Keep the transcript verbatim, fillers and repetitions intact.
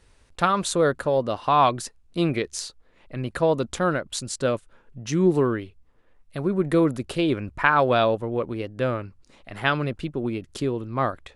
Tom Sawyer called the hogs ingots, and he called the turnips and stuff jewelry. And we would go to the cave and powwow over what we had done and how many people we had killed and marked.